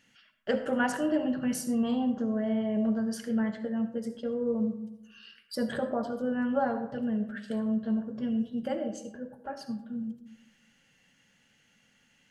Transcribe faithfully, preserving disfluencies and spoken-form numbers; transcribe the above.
Eu, por mais que eu não tenha muito conhecimento, é, mudanças climáticas é uma coisa que eu, sempre que eu posso, eu tô lendo algo também, porque é um tema que eu tenho muito interesse e preocupação também.